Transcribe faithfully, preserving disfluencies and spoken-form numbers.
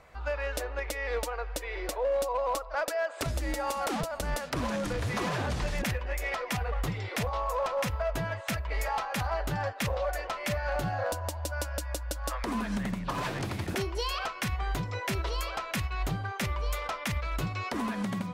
तेरी जिंदगी बनती हो तबे सखियारा ने छोड़ दिया, तेरी जिंदगी बनती हो तबे सखियारा ने छोड़ दिया।